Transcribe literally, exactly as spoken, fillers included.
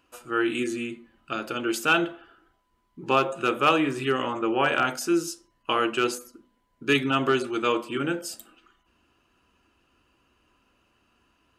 very easy uh, to understand. But the values here on the y-axis are just big numbers without units.